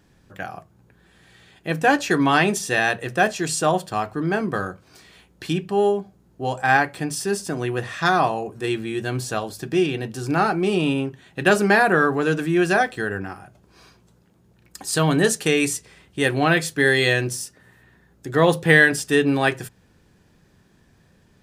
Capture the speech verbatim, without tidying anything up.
out. If that's your mindset, if that's your self-talk, remember, people will act consistently with how they view themselves to be. And it does not mean, it doesn't matter whether the view is accurate or not. So in this case, he had one experience. The girl's parents didn't like the